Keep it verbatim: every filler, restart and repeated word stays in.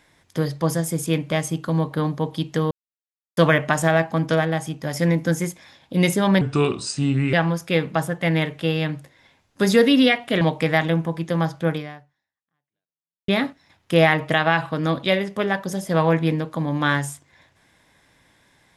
tu esposa se siente así como que un poquito sobrepasada con toda la situación. Entonces, en ese momento, Entonces, sí, digamos que vas a tener que, pues yo diría que como que darle un poquito más prioridad ya, que al trabajo, ¿no? Ya después la cosa se va volviendo como más